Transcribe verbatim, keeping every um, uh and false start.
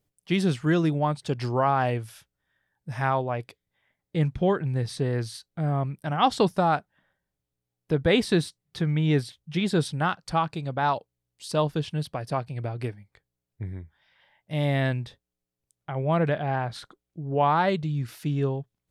Jesus really wants to drive how like important this is. Um, and I also thought the basis to me is Jesus not talking about selfishness by talking about giving. Mm-hmm. And I wanted to ask, why do you feel